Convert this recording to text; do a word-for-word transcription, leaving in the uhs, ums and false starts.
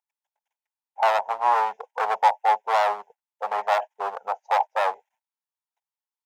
Pan aeth yn fwyd, oedd y bobl dlawd yn ei dderbyn yn y tlodau.